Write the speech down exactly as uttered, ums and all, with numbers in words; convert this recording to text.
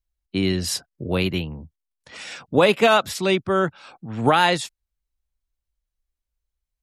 is waiting. Wake up, sleeper. Rise